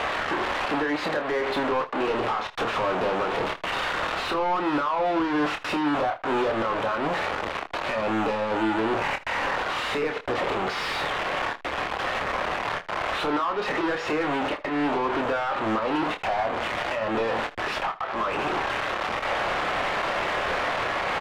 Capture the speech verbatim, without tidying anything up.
the recent updates you don't need any password for them. Okay, so now we will see that we are now done, and uh, we will save the settings. So now the settings are saved, we can go to the mining tab and uh, start mining.